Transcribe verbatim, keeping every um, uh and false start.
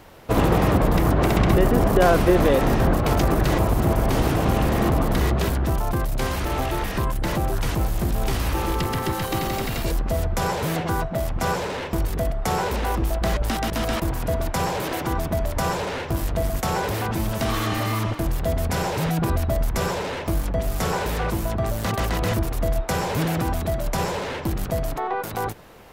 This is the Vivid.